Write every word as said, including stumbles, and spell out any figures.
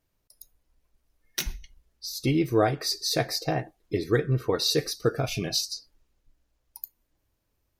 Steve Reich's sextet is written for six percussionists.